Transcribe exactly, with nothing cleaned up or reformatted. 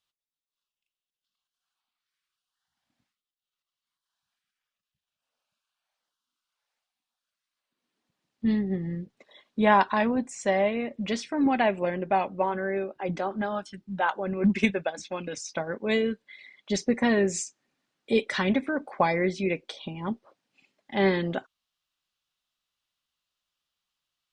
Hmm. Yeah, I would say, just from what I've learned about Bonnaroo, I don't know if that one would be the best one to start with, just because it kind of requires you to camp. And